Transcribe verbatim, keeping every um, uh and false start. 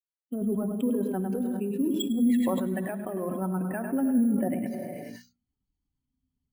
Les obertures d'ambdós pisos no disposen de cap valor remarcable ni d'interès.